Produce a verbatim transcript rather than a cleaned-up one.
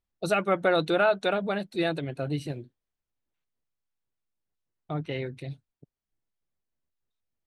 O sea, pero, pero tú eras, tú eras buen estudiante, me estás diciendo. Ok, ok.